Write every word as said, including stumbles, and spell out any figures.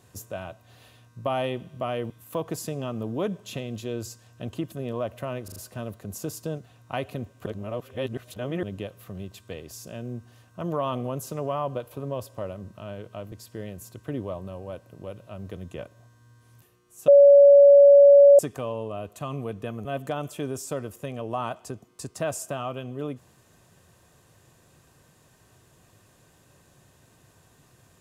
is that by, by focusing on the wood changes and keeping the electronics kind of consistent, I can predict what I'm going to get from each bass. And I'm wrong once in a while, but for the most part, I'm, I, I've experienced to pretty well know what, what I'm going to get. So, physical uh, tone wood demo. I've gone through this sort of thing a lot to, to test out and really